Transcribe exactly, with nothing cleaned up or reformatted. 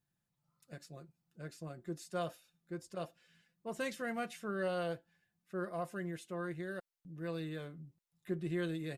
Excellent. Excellent. Good stuff. Good stuff. Well, thanks very much for, uh, for offering your story here. Really uh, good to hear that you